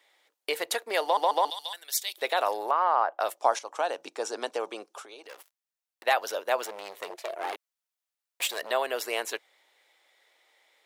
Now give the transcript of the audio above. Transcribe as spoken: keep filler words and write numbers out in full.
If it took me a long, long, long, long the mistake, they got a lot of partial credit because it meant they were being creative. That was a that was a mean thing too, right? That no one knows the answer.